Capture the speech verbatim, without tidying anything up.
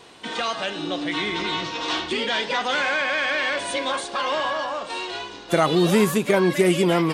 Τραγουδήθηκαν και έγιναν